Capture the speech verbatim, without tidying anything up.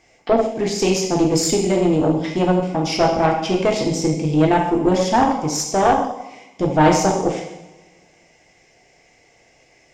Tofproses wat die besoedeling in die omgewing van Shoprite Checkers in Sint Helena veroorsaak, te staat, te wysig of